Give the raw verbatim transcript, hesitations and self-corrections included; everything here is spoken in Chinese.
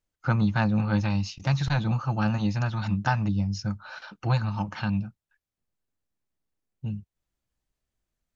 和米饭融合在一起，但就算融合完了，也是那种很淡的颜色，不会很好看的。嗯。